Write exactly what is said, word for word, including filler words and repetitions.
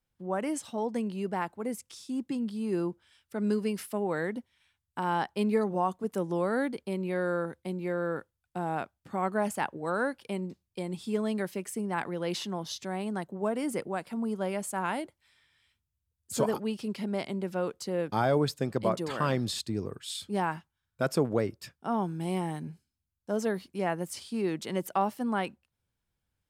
What is holding you back? What is keeping you from moving forward uh, in your walk with the Lord, in your in your uh, progress at work, in in healing or fixing that relational strain? Like, what is it? What can we lay aside so, so that I, we can commit and devote to I always think about endure. Time stealers. Yeah. That's a weight. Oh, man. Those are, yeah, that's huge. And it's often like